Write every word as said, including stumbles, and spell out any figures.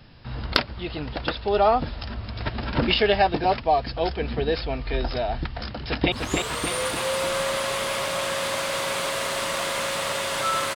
You can just pull it off. Be sure to have the glove box open for this one because uh, it's a pain. It's a pain.